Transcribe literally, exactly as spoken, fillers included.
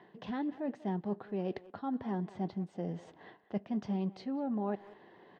We can, for example, create compound sentences that contain two or more